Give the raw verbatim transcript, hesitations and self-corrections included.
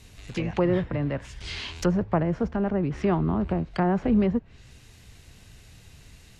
puede desprenderse. Entonces, para eso está la revisión, ¿no? Cada seis meses